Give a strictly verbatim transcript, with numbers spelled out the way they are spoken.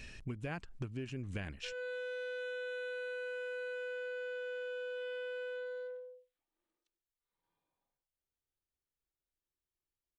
With that, the vision vanished.